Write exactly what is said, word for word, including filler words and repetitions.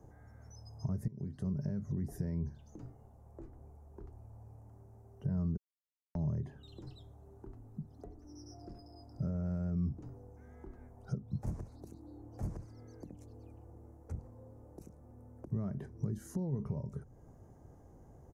I think we've done everything down the side. Um, right, well, it's four o'clock.